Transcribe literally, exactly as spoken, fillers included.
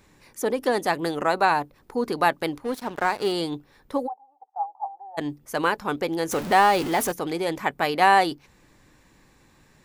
ส่วนที่เกินจากหนึ่งร้อยบาทผู้ถือบัตรเป็นผู้ชำระเองทุกวันที่ยี่สิบสองของเดือนสามารถถอนเป็นเงินสดได้และสะสมในเดือนถัดไปได้